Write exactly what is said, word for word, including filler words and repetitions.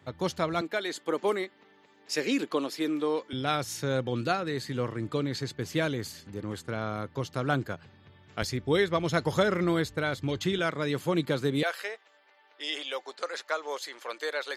Costa Blanca les propone seguir conociendo las bondades y los rincones especiales de nuestra Costa Blanca. Así pues, vamos a coger nuestras mochilas radiofónicas de viaje y Locutores Calvos Sin Fronteras les